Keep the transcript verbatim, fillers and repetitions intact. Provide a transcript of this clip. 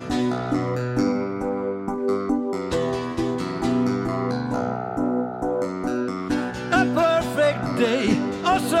A perfect day.